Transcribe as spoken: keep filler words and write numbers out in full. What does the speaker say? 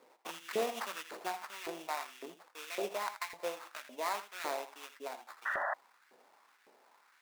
In terms of expression and value, laser offers a wide variety of lenses.